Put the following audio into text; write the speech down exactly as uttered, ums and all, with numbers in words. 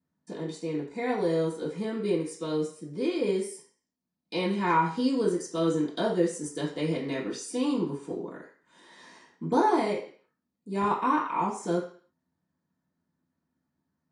to understand the parallels of him being exposed to this and how he was exposing others to stuff they had never seen before. But, y'all, I also